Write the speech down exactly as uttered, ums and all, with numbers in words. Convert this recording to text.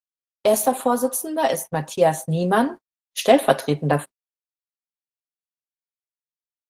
Erster Vorsitzender ist Matthias Niemann, stellvertretender